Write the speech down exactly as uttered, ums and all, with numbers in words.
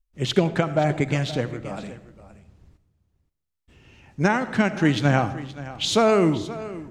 It's going to come back against everybody. And our country's now so